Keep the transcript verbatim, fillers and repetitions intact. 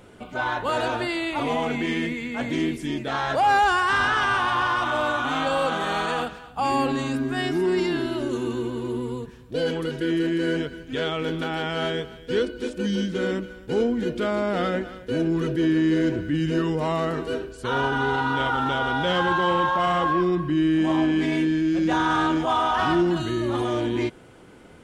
Wanna be, I wanna be a deep sea diver. Oh, I wanna be, oh yeah, all these things for you. Wanna be a gal at night, just to squeeze and hold you tight. Wanna be the beat of your heart, so we're never, never, never gonna part. Won't be, won't be a dime, won't be.